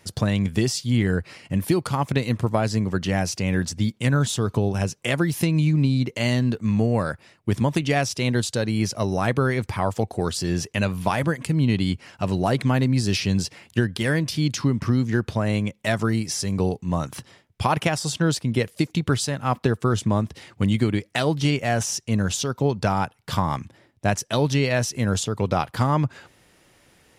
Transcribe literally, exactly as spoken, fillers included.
playing this year and feel confident improvising over jazz standards, the Inner Circle has everything you need and more. With monthly jazz standard studies, a library of powerful courses, and a vibrant community of like-minded musicians, you're guaranteed to improve your playing every single month. Podcast listeners can get fifty percent off their first month when you go to L J S inner circle dot com. That's L J S inner circle dot com.